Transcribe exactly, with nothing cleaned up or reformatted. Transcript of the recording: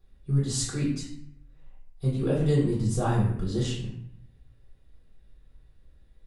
You are discreet, and you evidently desire a position.